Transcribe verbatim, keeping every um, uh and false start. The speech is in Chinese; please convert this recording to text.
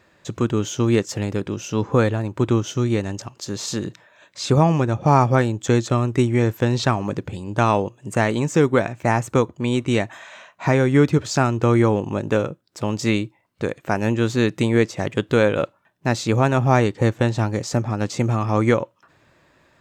是不读书也成立的读书会，让你不读书也能长知识。喜欢我们的话，欢迎追踪、订阅、分享我们的频道。我们在 Instagram、Facebook、Media 还有 YouTube 上都有我们的踪迹。对，反正就是订阅起来就对了。那喜欢的话，也可以分享给身旁的亲朋好友。